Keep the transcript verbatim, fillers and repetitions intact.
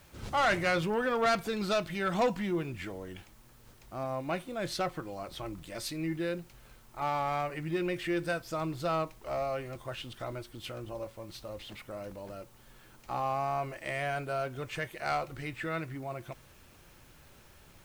Alright guys, well, we're going to wrap things up here. Hope you enjoyed. Uh, Mikey and I suffered a lot, so I'm guessing you did. Uh, if you did, make sure you hit that thumbs up. Uh, you know, questions, comments, concerns, all that fun stuff. Subscribe, all that. Um, and uh, go check out the Patreon if you want to come.